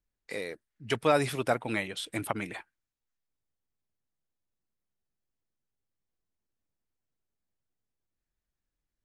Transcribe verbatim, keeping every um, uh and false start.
eh, yo pueda disfrutar con ellos en familia.